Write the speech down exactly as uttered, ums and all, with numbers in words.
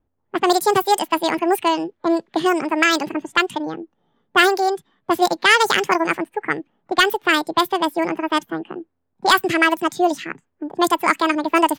Was beim Meditieren passiert, ist, dass wir unsere Muskeln im Gehirn, unser Mind, unseren Verstand trainieren. Dahingehend, dass wir, egal welche Anforderungen auf uns zukommen, die ganze Zeit die beste Version unserer selbst sein können. Die ersten paar Mal wird es natürlich hart. Und ich möchte dazu auch gerne noch eine gesonderte